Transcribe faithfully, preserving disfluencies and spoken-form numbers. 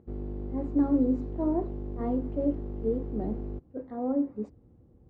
has now installed nitrate treatment to avoid this.